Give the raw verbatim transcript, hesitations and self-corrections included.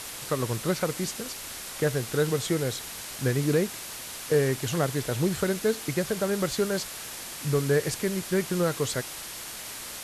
mezclarlo con tres artistas que hacen tres versiones de Nick Drake, eh, que son artistas muy diferentes y que hacen también versiones donde es que Nick Drake tiene una cosa